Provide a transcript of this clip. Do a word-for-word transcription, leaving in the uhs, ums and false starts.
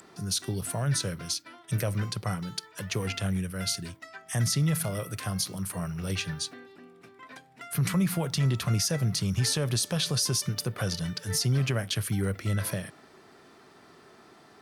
in the School of Foreign Service and Government Department at Georgetown University, and Senior Fellow at the Council on Foreign Relations. From twenty fourteen to twenty seventeen, he served as Special Assistant to the President and Senior Director for European Affairs